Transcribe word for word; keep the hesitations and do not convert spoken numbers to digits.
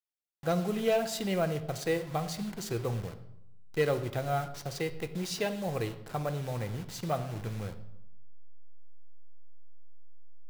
गांगुलीया सिनेमानि फारसे बांसिन गोसो दंमोन, जेराव बिथाङा सासे टेकनिशियान महरै खामानि मावनायनि सिमां नुदोंमोन।